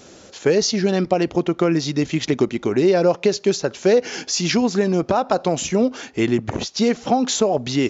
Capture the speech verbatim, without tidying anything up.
Fait si je n'aime pas les protocoles, les idées fixes, les copier-coller, alors qu'est-ce que ça te fait si j'ose les nœuds papes, attention, et les bustiers Franck Sorbier?